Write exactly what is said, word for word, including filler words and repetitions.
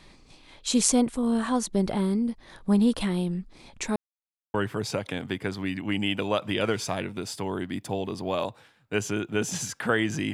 She sent for her husband and, when he came, tried story for a second because we we need to let the other side of this story be told as well. This is this is crazy.